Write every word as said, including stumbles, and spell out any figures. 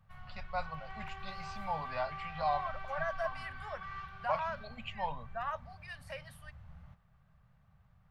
Etmez buna. üç diye isim mi olur ya? Üçüncü abi. Dur, orada bir dur. Daha, bak üç mü olur? Daha bugün seni su